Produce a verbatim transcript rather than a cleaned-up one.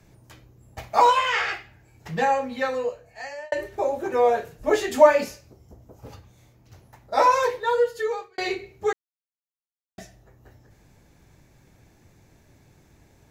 Ah! Now I'm yellow and polka dot. Push it twice. Ah! Now there's two of me. Push